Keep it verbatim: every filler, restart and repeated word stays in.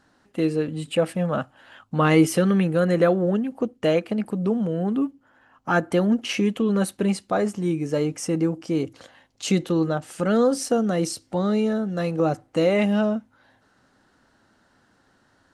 certeza de te afirmar. Mas, se eu não me engano, ele é o único técnico do mundo a ter um título nas principais ligas. Aí que seria o quê? Título na França, na Espanha, na Inglaterra.